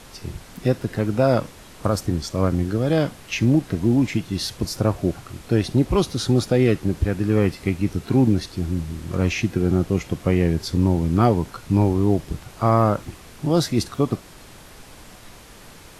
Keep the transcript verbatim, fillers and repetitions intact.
Это когда, простыми словами говоря, чему-то вы учитесь с подстраховкой. То есть не просто самостоятельно преодолеваете какие-то трудности, рассчитывая на то, что появится новый навык, новый опыт, а у вас есть кто-то,